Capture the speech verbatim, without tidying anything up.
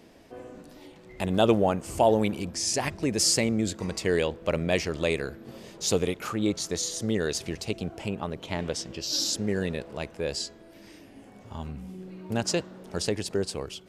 And another one following exactly the same musical material, but a measure later, so that it creates this smear, as if you're taking paint on the canvas and just smearing it like this. Um, and that's it, Her Sacred Spirit Soars.